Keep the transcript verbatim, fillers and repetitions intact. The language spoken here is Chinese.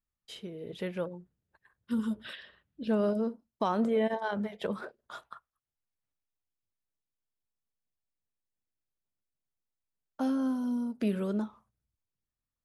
去这种什么房间啊那种。呃，比如呢？